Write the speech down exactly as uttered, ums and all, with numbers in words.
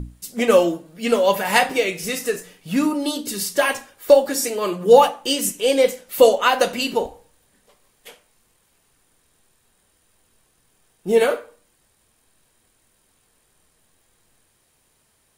you know, you know, of a happier existence, you need to start focusing on what is in it for other people. You know?